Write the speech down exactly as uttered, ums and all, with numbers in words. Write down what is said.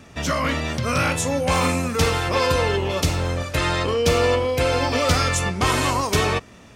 Joey, that's wonderful.